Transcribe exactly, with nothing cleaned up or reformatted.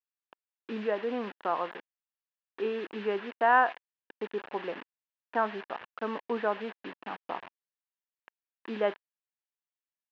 il lui a donné une corde et il lui a dit ça, c'est tes problèmes. Tiens-y fort, comme aujourd'hui tu tiens fort. Il a dit,